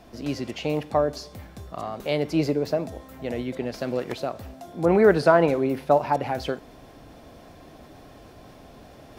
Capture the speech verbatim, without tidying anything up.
It's easy to change parts, um, and it's easy to assemble. You know, you can assemble it yourself. When we were designing it, we felt had to have certain